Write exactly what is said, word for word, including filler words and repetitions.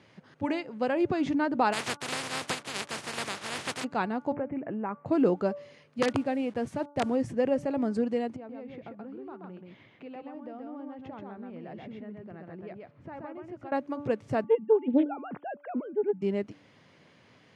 पुढे वरळी पैजनाथ बारा कानाकोपऱ्यातील लाखो लोक या ठिकाणी येत असतात, त्यामुळे सदर रस्त्याला मंजूर देण्यात यावी अशी आग्रही मागणी केल्यामुळे दळणवळणाची चालना मिळेल अशी विनंती करण्यात आली आहे. साहेबांनी सकारात्मक प्रतिसाद देण्यात